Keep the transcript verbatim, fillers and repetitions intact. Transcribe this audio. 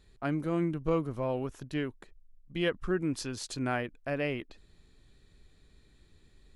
I'm going to Bougival with the Duke. Be at Prudence's tonight at eight.